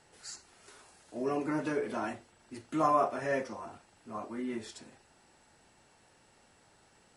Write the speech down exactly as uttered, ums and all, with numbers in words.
All I'm going to do today is blow up a hairdryer like we used to.